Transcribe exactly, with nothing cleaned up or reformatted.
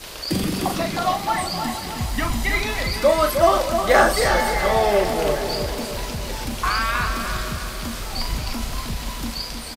Go, let's go! Yes! Yes! Go!